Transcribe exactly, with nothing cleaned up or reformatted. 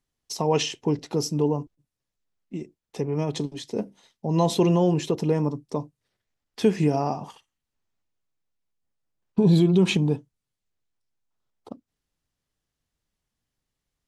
savaş politikasında olan bir T B M M açılmıştı. Ondan sonra ne olmuştu hatırlayamadım tam. Tüh ya. Üzüldüm şimdi.